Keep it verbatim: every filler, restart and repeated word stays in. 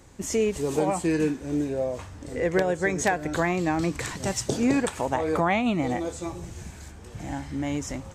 Seed. Well, in the, uh, it really brings out the grain, though. I mean, God, that's beautiful, that oh, yeah. grain in it. Yeah, amazing.